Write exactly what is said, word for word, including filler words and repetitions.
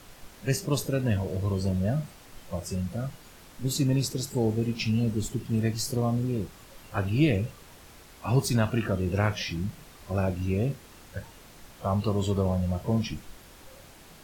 bezprostredného ohrozenia pacienta, musí ministerstvo overiť, či nie je dostupný registrovaný liek. Ak je, a hoci napríklad je drahší, ale ak je, tak tamto rozhodovanie má končiť.